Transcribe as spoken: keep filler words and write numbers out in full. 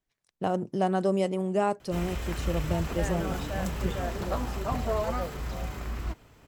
La l'anatomia di un gatto non è che ce l'ho ben Eh no, presente. certo, certo. Dammi un secondo.